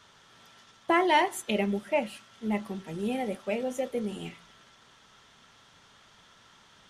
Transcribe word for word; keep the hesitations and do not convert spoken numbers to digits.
Palas era mujer, la compañera de juegos de Atenea.